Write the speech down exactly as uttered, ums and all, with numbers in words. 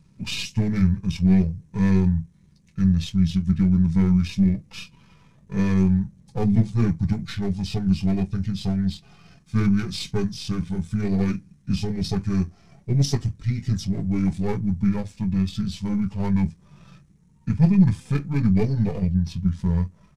was stunning as well um, in this music video, in the various looks. Um, I love the production of the song as well. I think it sounds very expensive. I feel like it's almost like a almost like a peek into what Ray of Light would be after this. It's very kind of, it probably would have fit really well on that album, to be fair.